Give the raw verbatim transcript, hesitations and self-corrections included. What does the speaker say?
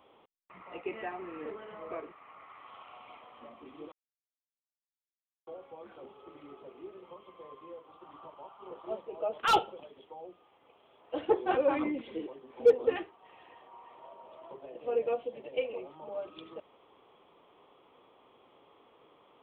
I get down there. Sorry. Wat ik was op het Engels.